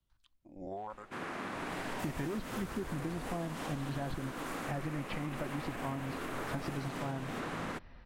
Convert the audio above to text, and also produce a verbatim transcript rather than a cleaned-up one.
If it is pretty clear from the business plan, I'm just asking, has anything changed about use of funds since the business plan?